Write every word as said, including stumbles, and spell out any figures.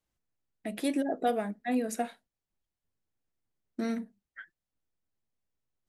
اكيد لا طبعا، ايوه صح. امم.